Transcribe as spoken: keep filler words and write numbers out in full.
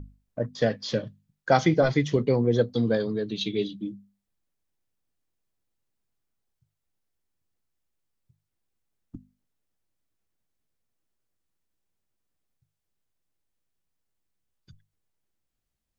अच्छा अच्छा। काफी काफी छोटे होंगे जब तुम गए होंगे ऋषिकेश भी।